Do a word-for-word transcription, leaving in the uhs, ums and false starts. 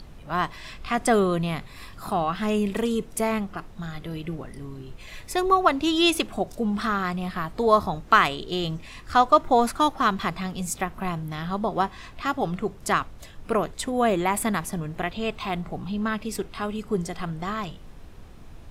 ว่าถ้าเจอเนี่ยขอให้รีบแจ้งกลับมาโดยด่วนเลยซึ่งเมื่อวันที่ยี่สิบหกกุมภาเนี่ยค่ะตัวของป่ายเองเขาก็โพสต์ข้อความผ่านทาง Instagram นะเขาบอกว่าถ้าผมถูกจับโปรดช่วยและสนับสนุนประเทศแทนผมให้มากที่สุดเท่าที่คุณจะทำได้